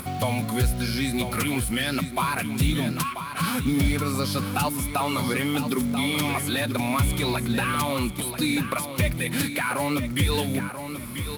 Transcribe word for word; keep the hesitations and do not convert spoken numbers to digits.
Том квесты жизни, Крым, смена парадигм. Мир зашатался, стал на время другим, а следом маски, локдаун, пустые проспекты, корона била.